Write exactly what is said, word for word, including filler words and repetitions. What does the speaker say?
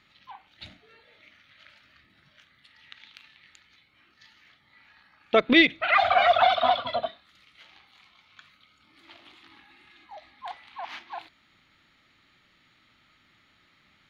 तकबीर।